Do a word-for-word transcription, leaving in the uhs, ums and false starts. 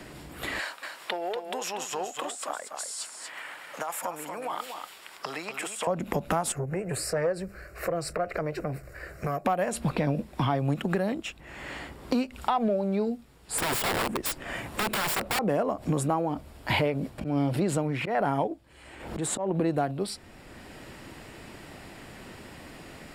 Todos os outros sais da família um A, lítio, sódio, potássio, rubídio, césio, frâncio praticamente não, não aparece porque é um raio muito grande, e amônio são solúveis. Então essa tabela nos dá uma, uma visão geral de solubilidade dos